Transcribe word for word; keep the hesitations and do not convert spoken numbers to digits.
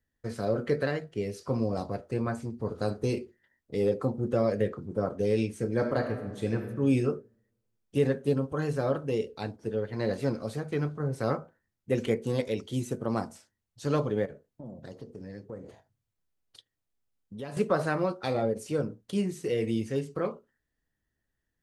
procesador que trae, que es como la parte más importante eh, del computador, del computador, del celular para que funcione fluido, tiene, tiene un procesador de anterior generación, o sea, tiene un procesador del que tiene el quince Pro Max. Eso es lo primero, hay que tener en cuenta. Ya si pasamos a la versión quince, eh, dieciséis Pro,